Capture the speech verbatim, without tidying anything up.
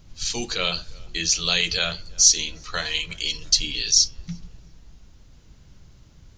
Fulka is later seen praying in tears.